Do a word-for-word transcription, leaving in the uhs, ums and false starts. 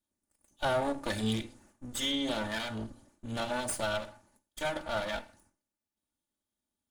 ਆਓ ਕਹੀਏ ਜੀ ਆਇਆਂ ਨੂੰ, ਨਵਾਂ ਸਾਲ ਚੜ੍ਹ ਆਇਆ।